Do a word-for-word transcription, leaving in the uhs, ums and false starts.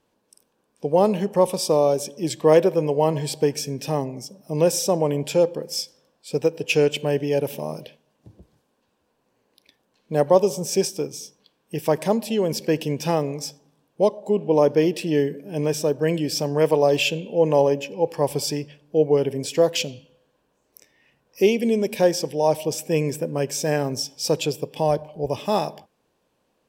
The one who prophesies is greater than the one who speaks in tongues, unless someone interprets, so that the church may be edified. Now, brothers and sisters, if I come to you and speak in tongues, what good will I be to you unless I bring you some revelation or knowledge or prophecy or word of instruction? Even in the case of lifeless things that make sounds, such as the pipe or the harp,